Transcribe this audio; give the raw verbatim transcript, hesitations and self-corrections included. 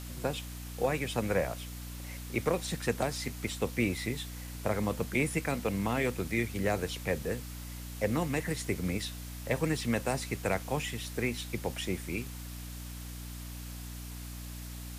ο Άγιος Ανδρέας. Οι πρώτες εξετάσεις πιστοποίησης πραγματοποιήθηκαν τον Μάιο του δύο χιλιάδες πέντε, ενώ μέχρι στιγμής έχουν συμμετάσχει τριακόσιοι τρεις υποψήφοι